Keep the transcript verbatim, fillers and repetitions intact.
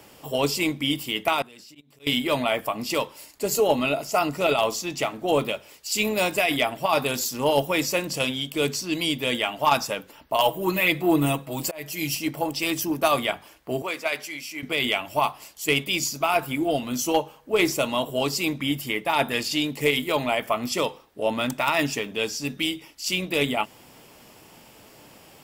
活性比铁大的锌可以用来防锈，这是我们上课老师讲过的。锌呢，在氧化的时候会生成一个致密的氧化层，保护内部呢不再继续碰接触到氧，不会再继续被氧化。所以第十八题问我们说，为什么活性比铁大的锌可以用来防锈？我们答案选的是 B， 锌的氧